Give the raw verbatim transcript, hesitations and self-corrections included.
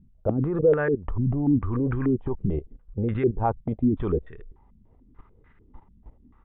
কাজের বেলায় ঢুডু ঢুলু ঢুলু চোখে নিজের ঢাক পিটিয়ে চলেছে।